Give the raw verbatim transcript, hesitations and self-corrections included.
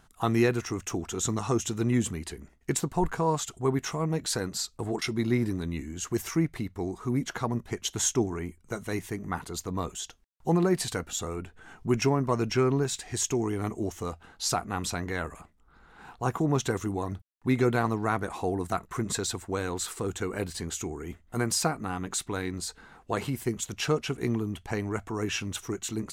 I'm the editor of Tortoise and the host of The News Meeting. It's the podcast where we try and make sense of what should be leading the news with three people who each come and pitch the story that they think matters the most. On the latest episode, we're joined by the journalist, historian and author Satnam Sanghera. Like almost everyone, we go down the rabbit hole of that Princess of Wales photo editing story, and then Satnam explains why he thinks the Church of England paying reparations for its links